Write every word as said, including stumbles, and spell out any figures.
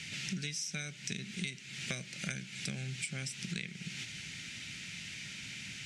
Lisa did it, but I don't trust Lim.